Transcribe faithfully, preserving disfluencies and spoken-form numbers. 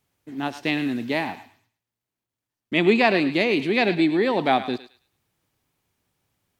not standing in the gap. Man, we got to engage. We got to be real about this.